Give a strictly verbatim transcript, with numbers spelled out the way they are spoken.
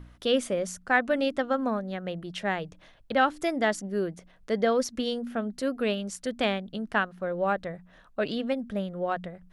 cases, carbonate of ammonia may be tried. It often does good, the dose being from two grains to ten in camphor water, or even plain water.